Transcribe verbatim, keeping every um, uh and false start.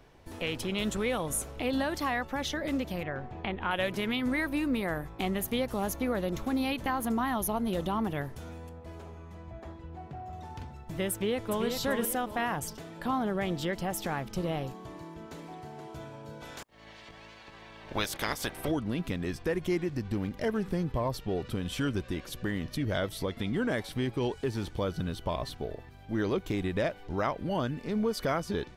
eighteen inch wheels, a low tire pressure indicator, an auto-dimming rear-view mirror, and this vehicle has fewer than twenty-eight thousand miles on the odometer. This vehicle is sure to sell fast. Call and arrange your test drive today. Wiscasset Ford Lincoln is dedicated to doing everything possible to ensure that the experience you have selecting your next vehicle is as pleasant as possible. We are located at Route one in Wiscasset.